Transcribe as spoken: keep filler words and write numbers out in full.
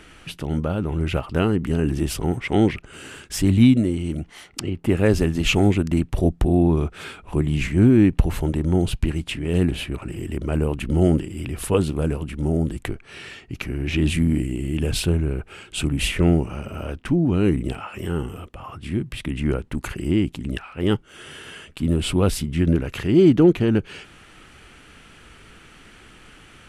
Juste en bas, dans le jardin, eh bien, elles échangent, Céline et, et Thérèse, elles échangent des propos euh, religieux et profondément spirituels sur les, les malheurs du monde et les fausses valeurs du monde, et que, et que Jésus est la seule solution à, à tout. Hein. Il n'y a rien à part Dieu, puisque Dieu a tout créé, et qu'il n'y a rien qui ne soit si Dieu ne l'a créé. Et donc, elles...